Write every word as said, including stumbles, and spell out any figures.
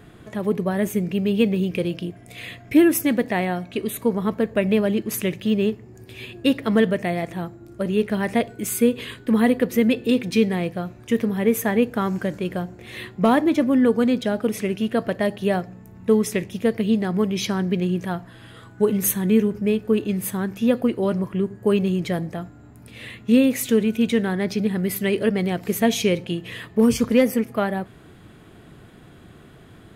था वो दोबारा ज़िंदगी में ये नहीं करेगी। फिर उसने बताया कि उसको वहाँ पर पढ़ने वाली उस लड़की ने एक अमल बताया था और ये कहा था इससे तुम्हारे कब्ज़े में एक जिन आएगा जो तुम्हारे सारे काम कर देगा। बाद में जब उन लोगों ने जाकर उस लड़की का पता किया तो उस लड़की का कहीं नामो निशान भी नहीं था। वो इंसानी रूप में कोई इंसान थी या कोई और मखलूक कोई नहीं जानता। ये एक स्टोरी थी जो नाना जी ने हमें सुनाई और मैंने आपके साथ शेयर की। बहुत शुक्रिया जुल्फ़कार आप